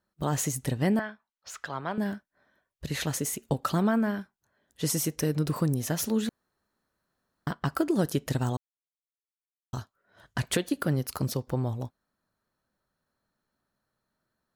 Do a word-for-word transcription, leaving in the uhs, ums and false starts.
Bola si zdrvená, sklamaná, prišla si si oklamaná, že si si to jednoducho nezaslúžila? A ako dlho ti trvalo? A čo ti konec koncov pomohlo?